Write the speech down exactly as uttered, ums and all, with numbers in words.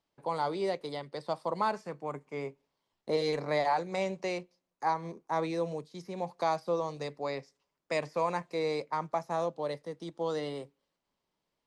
con la vida que ya empezó a formarse, porque eh, realmente han ha habido muchísimos casos donde pues personas que han pasado por este tipo de,